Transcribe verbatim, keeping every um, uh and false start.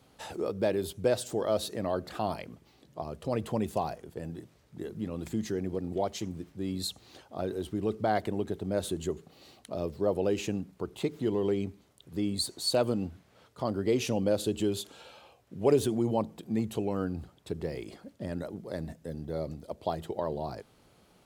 that is best for us in our time, uh, twenty twenty-five. And, you know, in the future, anyone watching th- these, uh, as we look back and look at the message of, of Revelation, particularly these seven congregational messages, what is it we want need to learn today and and and um, apply to our life?